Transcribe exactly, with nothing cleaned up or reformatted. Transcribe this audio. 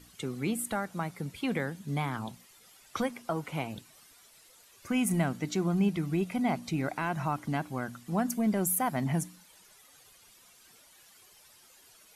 to restart my computer now. Click OK. Please note that you will need to reconnect to your ad hoc network once Windows seven has